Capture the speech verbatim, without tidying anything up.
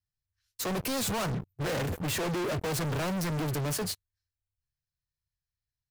So in the case one, where we showed you a person runs and gives the message,